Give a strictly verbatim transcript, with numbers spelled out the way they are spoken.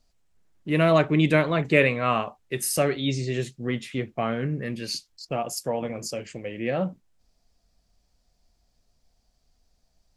You know, like when you don't like getting up, it's so easy to just reach for your phone and just start scrolling on social media.